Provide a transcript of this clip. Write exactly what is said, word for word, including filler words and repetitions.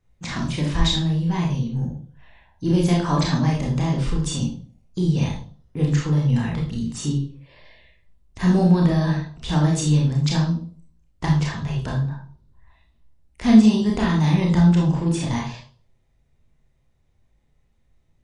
场却发生了意外的一幕。一位在考场外等待的父亲一眼认出了女儿的笔迹，他默默地瞟了几眼文章，当场泪奔了。看见一个大男人当众哭起来，